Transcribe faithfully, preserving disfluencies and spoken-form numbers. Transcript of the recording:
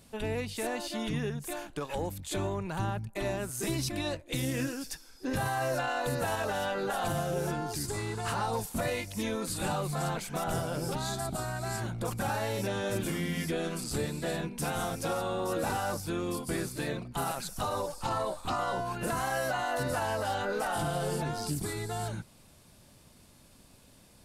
recherchiert, doch oft schon hat er sich geirrt. La la la la la, hau Fake News raus, Marsch, Marsch. Doch deine Lügen sind enttarnt, oh Lars, du bist im Arsch. Oh, oh, oh, la la la la la.